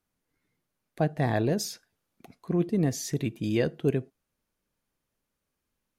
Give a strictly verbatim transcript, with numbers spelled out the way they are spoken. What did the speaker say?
Patelės krūtinės srityje turi